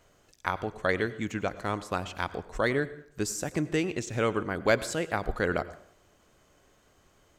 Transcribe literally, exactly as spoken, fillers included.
Apple Crider, youtube.com slash Apple Crider. The second thing is to head over to my website, apple crider dot com.